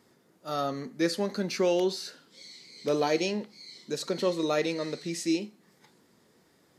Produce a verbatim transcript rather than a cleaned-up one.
Um, this one controls the lighting. This controls the lighting on the P C.